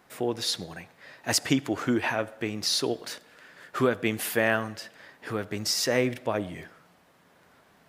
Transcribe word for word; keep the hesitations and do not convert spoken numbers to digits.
for this morning as people who have been sought, who have been found, who have been saved by you.